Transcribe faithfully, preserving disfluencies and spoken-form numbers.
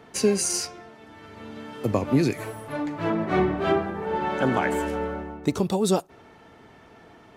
This is about music. And life. The composer